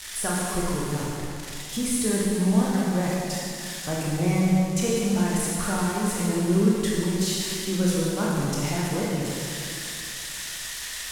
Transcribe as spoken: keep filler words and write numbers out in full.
Some quickly note he stood more erect, like a man taken by surprise in a mood to which he was reluctant to have witness.